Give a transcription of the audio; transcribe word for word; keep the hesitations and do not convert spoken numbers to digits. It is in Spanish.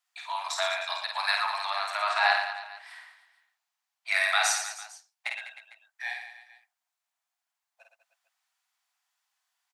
y como no saben dónde ponerlo cuando van a trabajar, y además